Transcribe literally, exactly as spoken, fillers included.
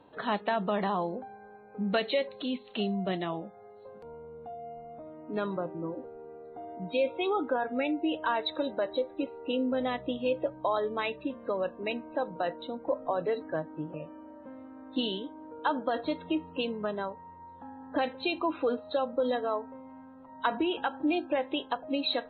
खाता बढ़ाओ, बचत की स्कीम बनाओ। नंबर नौ, जैसे वो गवर्नमेंट भी आजकल बचत की स्कीम बनाती है तो ऑलमाइटी गवर्नमेंट सब बच्चों को ऑर्डर करती है कि अब बचत की स्कीम बनाओ, खर्चे को फुल स्टॉप लगाओ। अभी अपने प्रति अपनी शक्ति